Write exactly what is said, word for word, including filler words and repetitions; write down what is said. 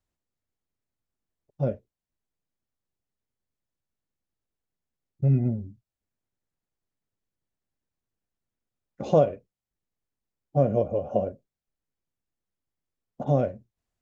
はい。うんうん。はい。はいはいはいはい。はい。